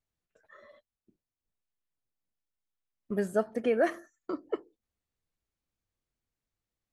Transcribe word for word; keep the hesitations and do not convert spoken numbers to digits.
بالظبط كده.